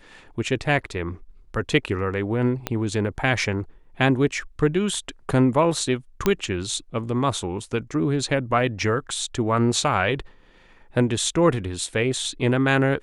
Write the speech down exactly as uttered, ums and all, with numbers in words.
which attacked him, particularly when he was in a passion, and which produced convulsive twitches of the muscles that drew his head by jerks to one side, and distorted his face in a manner